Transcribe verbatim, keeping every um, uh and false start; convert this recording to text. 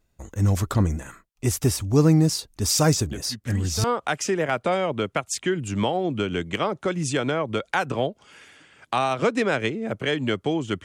in overcoming them. It's this willingness, decisiveness, le plus puissant accélérateur de particules du monde, le Grand Collisionneur de Hadron, a redémarré après une pause de